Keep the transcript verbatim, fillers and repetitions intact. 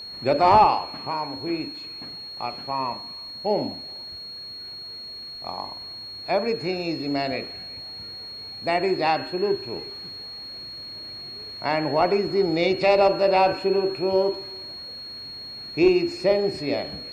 Yata, from which or from whom uh, everything is emanated. That is absolute truth. And what is the nature of that absolute truth? He is sentient.